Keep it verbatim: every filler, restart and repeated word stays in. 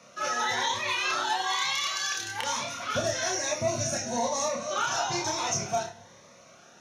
嗱，佢哋而家兩煲嘅食火冇，邊種嗌情分？